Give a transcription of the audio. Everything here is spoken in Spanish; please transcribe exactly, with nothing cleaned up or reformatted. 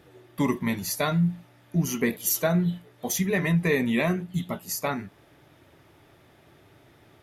Turkmenistán, Uzbekistán, posiblemente en Irán y Pakistán.